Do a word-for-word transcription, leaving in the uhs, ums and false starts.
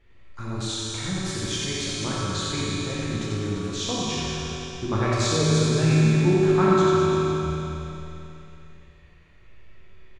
I was carried through the streets at lightning speed and taken into the room of a soldier, whom I had to serve as a maid and all kinds of people.